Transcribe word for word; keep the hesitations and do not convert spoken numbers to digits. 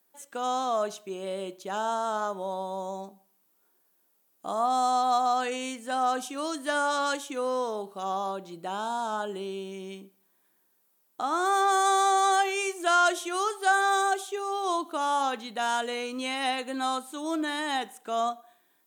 śpieciało. Oj, Zosiu, Zosiu, chodź dalej. Oj, Zosiu, Zosiu, chodź dalej, niech no słonecko